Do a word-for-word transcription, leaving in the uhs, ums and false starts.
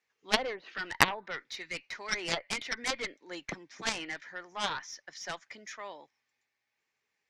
Letters from Albert to Victoria intermittently complain of her loss of self-control.